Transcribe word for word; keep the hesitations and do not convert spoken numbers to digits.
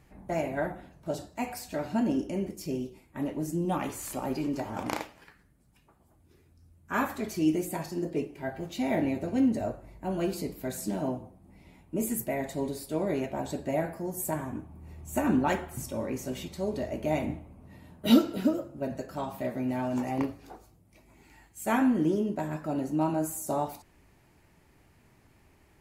Bear put extra honey in the tea and it was nice sliding down. After tea, they sat in the big purple chair near the window and waited for snow. Missus Bear told a story about a bear called Sam. Sam liked the story, so she told it again. Went the cough every now and then. Sam leaned back on his mama's soft